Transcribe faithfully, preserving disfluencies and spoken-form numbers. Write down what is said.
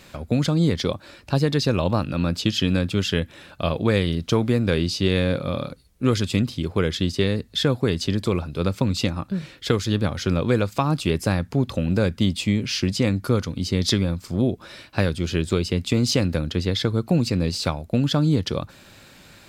工商业者，他家这些老板，那么其实呢就是呃为周边的一些呃弱势群体或者是一些社会其实做了很多的奉献哈。社会师也表示了，为了发掘在不同的地区实践各种一些志愿服务，还有就是做一些捐献等这些社会贡献的小工商业者，